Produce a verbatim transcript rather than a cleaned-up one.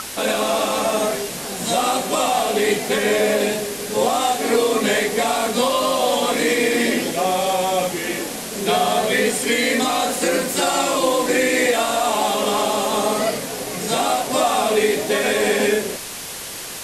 Zapalite vatru neka gori, da bi svima srca ugrijala. Zapalite